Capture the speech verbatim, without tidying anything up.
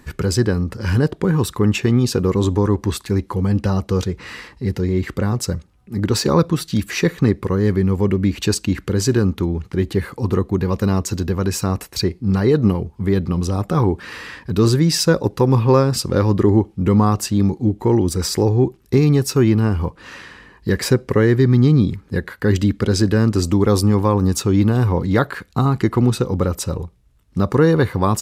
Prezident. Hned po jeho skončení se do rozboru pustili komentátoři. Je to jejich práce. Kdo si ale pustí všechny projevy novodobých českých prezidentů, tedy těch od roku devatenáct set devadesát tři, najednou v jednom zátahu, dozví se o tomhle svého druhu domácím úkolu ze slohu i něco jiného. Jak se projevy mění, jak každý prezident zdůrazňoval něco jiného, jak a ke komu se obracel. Na projevech Václava